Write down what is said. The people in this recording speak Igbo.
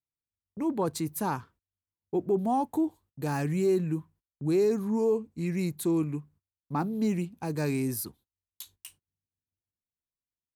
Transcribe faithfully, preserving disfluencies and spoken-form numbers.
N'ụbọchị taa, okpomọkụ ga-arị elu wee ruo iri itoolu ma mmiri agaghị ezo.